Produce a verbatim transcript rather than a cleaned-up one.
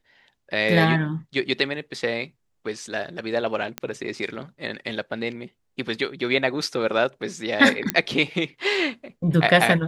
Eh, yo, Claro. yo, yo también empecé, pues, la, la vida laboral, por así decirlo, en, en la pandemia. Y pues yo, yo bien a gusto, ¿verdad? Pues ya eh, aquí, En tu a- casa, a- ¿no?